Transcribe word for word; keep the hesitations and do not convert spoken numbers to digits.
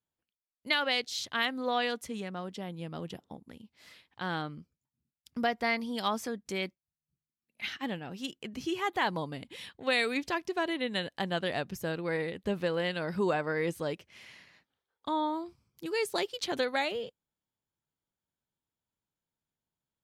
no, bitch, I'm loyal to Yemoja and Yemoja only. Um, but then he also did, I don't know, he he had that moment where we've talked about it in a, another episode where the villain or whoever is like, oh, you guys like each other, right?